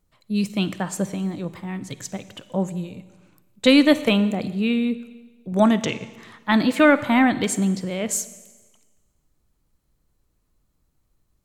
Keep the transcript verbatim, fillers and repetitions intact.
You think that's the thing that your parents expect of you. Do the thing that you want to do. And if you're a parent listening to this,